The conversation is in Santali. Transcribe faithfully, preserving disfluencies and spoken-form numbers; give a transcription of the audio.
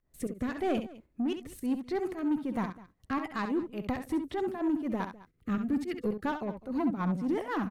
ᱥᱮᱛᱟᱜ ᱨᱮ ᱢᱤᱫ ᱥᱤᱯᱴ ᱨᱮᱢ ᱠᱟᱹᱢᱤ ᱠᱮᱫᱟ ᱟᱨ ᱟᱹᱭᱩᱵ ᱮᱴᱟᱜ ᱥᱤᱯᱴ ᱨᱮᱢ ᱠᱟᱹᱢᱤ ᱠᱮᱫᱟ। ᱟᱢ ᱫᱚ ᱪᱮᱫ ᱚᱠᱟ ᱚᱠᱛᱚ ᱦᱚᱸ ᱵᱟᱢ ᱡᱤᱨᱟᱹᱜᱼᱟ?